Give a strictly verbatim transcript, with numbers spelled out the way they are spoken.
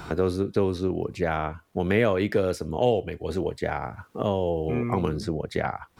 都是都是我家，我没有一个什么哦，美国是我家，哦，嗯、澳门是我家，